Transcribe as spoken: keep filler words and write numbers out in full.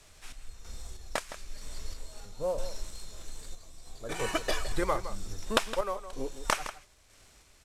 Oh. Mariposa. Tema. Bueno.